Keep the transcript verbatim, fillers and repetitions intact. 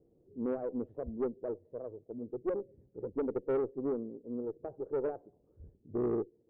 no, hay, no se sabe bien cuál es ese rasgo común que tiene, pero se entiende que todo lo estudió en, en el espacio geográfico de